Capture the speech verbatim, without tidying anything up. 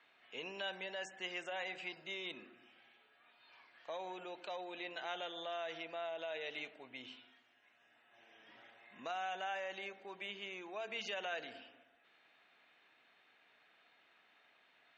إن من استهزاء في الدين قول قول على الله ما لا يليق به ما لا يليق به وبجلاله